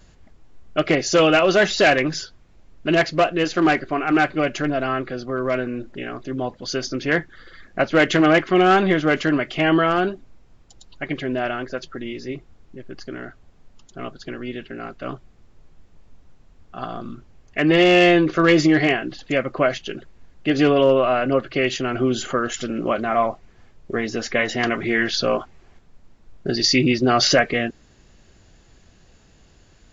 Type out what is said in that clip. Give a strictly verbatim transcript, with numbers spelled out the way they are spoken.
Okay, so that was our settings. The next button is for microphone. I'm not going to go ahead and turn that on because we're running, you know, through multiple systems here. That's where I turn my microphone on. Here's where I turn my camera on. I can turn that on because that's pretty easy. If it's gonna, I don't know if it's gonna read it or not though. Um, and then for raising your hand, if you have a question, gives you a little uh, notification on who's first and whatnot. I'll raise this guy's hand over here. So as you see, he's now second.